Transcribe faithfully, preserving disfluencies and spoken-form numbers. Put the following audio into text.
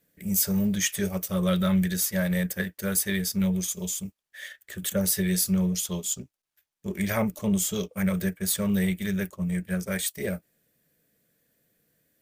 insanın düştüğü hatalardan birisi. Yani entelektüel seviyesi ne olursa olsun, kültürel seviyesi ne olursa olsun. Bu ilham konusu hani o depresyonla ilgili de konuyu biraz açtı ya.